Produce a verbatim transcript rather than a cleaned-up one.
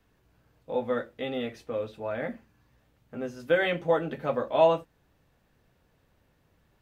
over any exposed wire. And this is very important to cover all of